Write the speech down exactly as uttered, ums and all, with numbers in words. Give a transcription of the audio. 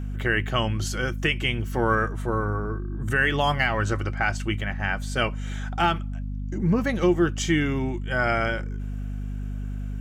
Carrie Combs uh, thinking for for very long hours over the past week and a half. So um, moving over to uh,